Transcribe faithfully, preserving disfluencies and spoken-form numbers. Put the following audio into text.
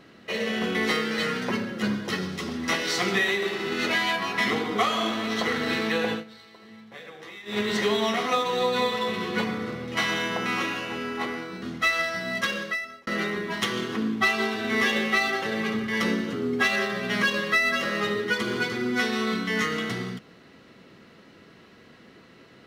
Someday you're gonna turn to dust, and the wind is gonna blow.